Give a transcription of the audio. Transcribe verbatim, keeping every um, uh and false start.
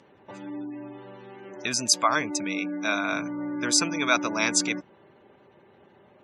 it was inspiring to me. Uh, there was something about the landscape